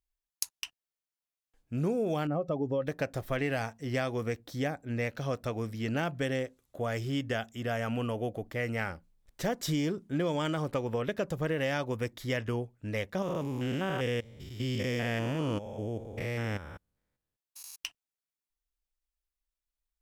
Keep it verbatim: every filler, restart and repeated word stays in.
Nũ wanahota gũthondeka tabarĩra ya gũthekia na ĩkahota gũthiĩ na mbere kwa ihinda iraya mũno gũkũ Kenya? Churchill nĩwe wanahota gũthondeka tabarĩra ya gũthekia andũ na ĩkahota.